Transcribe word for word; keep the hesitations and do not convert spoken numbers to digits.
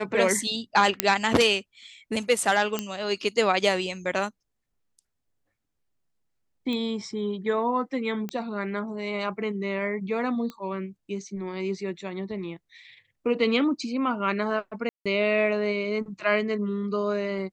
pero peor. sí al ganas de, de empezar algo nuevo y que te vaya bien, ¿verdad? Sí, sí, yo tenía muchas ganas de aprender. Yo era muy joven, diecinueve, dieciocho años tenía, pero tenía muchísimas ganas de aprender, de, de entrar en el mundo,